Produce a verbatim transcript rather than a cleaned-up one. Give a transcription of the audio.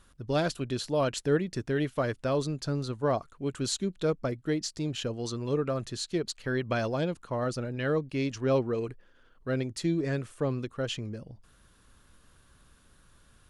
The blast would dislodge thirty to thirty-five thousand tons of rock, which was scooped up by great steam shovels and loaded onto skips carried by a line of cars on a narrow-gauge railroad running to and from the crushing mill.